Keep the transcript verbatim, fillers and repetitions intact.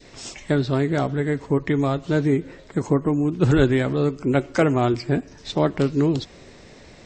એમ સ્વામી કે આપણે કંઈ ખોટી વાત નથી કે ખોટો મુદ્દો નથી, આપણે તો નક્કર માલ છે, સો ટનનું